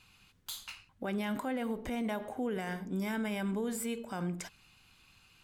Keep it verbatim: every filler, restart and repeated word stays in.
Wanyankole hupenda kula nyama ya mbuzi kwa mta.